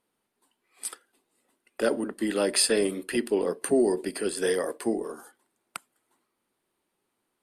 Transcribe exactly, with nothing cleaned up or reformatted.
That would be like saying people are poor because they are poor.